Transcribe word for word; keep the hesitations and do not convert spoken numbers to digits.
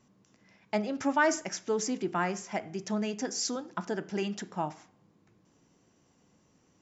An improvised explosive device had detonated soon after the plane took off.